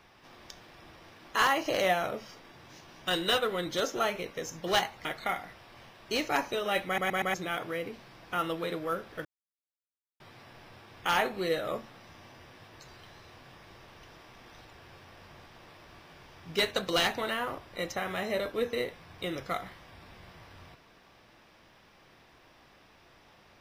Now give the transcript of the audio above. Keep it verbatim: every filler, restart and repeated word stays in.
I have another one just like it that's black, my car. If I feel like my mind's not ready on the way to work, or I will get the black one out and tie my head up with it in the car.